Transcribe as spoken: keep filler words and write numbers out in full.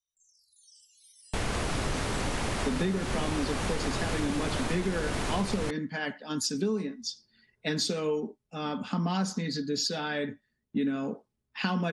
The bigger problem is, of course, it's having a much bigger also impact on civilians. And so um, Hamas needs to decide, you know, how much